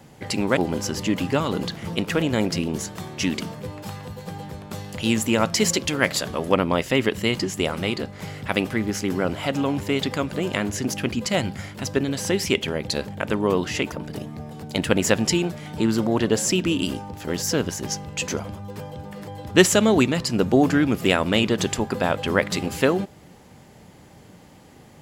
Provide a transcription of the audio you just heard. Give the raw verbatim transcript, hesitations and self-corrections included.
acting performance as Judy Garland in twenty nineteen's Judy. He is the artistic director of one of my favourite theatres, the Almeida, having previously run Headlong Theatre Company, and since twenty ten has been an associate director at the Royal Shake Company. In twenty seventeen, he was awarded a C B E for his services to drama. This summer we met in the boardroom of the Almeida to talk about directing film,